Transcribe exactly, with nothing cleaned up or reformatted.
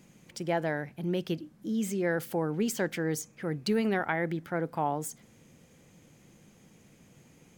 together and make it easier for researchers who are doing their I R B protocols